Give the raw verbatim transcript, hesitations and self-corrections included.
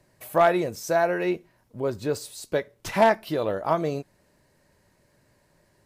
Friday and Saturday was just spectacular. I mean,